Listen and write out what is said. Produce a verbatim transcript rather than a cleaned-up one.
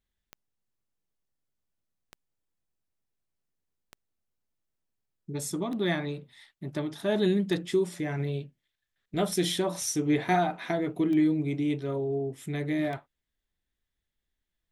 بس برضو يعني انت متخيل ان انت تشوف يعني نفس الشخص بيحقق حاجة كل يوم جديدة وفي نجاح.